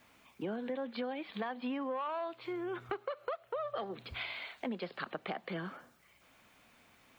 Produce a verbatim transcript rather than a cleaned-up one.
Your little Joyce loves you all, too. Oh, let me just pop a pep pill.